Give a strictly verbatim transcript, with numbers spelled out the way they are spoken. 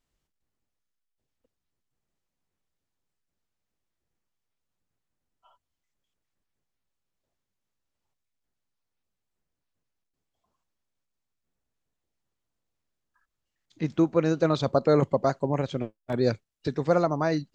Y tú poniéndote en los zapatos de los papás, ¿cómo reaccionarías? Si tú fueras la mamá y,